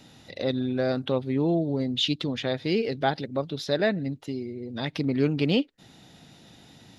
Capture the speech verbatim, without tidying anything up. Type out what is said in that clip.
الانترفيو ومشيتي ومش عارف ايه، اتبعت لك برضه رسالة ان انت معاكي مليون جنيه.